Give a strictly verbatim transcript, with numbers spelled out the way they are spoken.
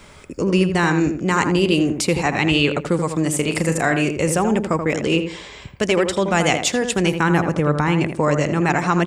leave them not needing to have any approval from the city because it's already zoned appropriately. But they were told by that church when they found out what they were buying it for that no matter how much